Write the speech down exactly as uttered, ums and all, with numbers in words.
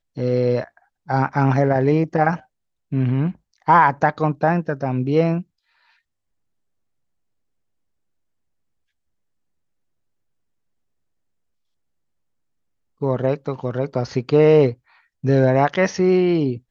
Eh, A- Angelalita. Ujú. Ah, Attack on Titan también. Correcto, correcto. Así que de verdad que sí.